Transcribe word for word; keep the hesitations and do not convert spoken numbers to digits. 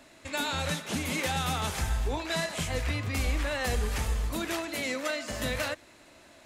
نار الكيا وما الحبيب ماله قولوا لي وجه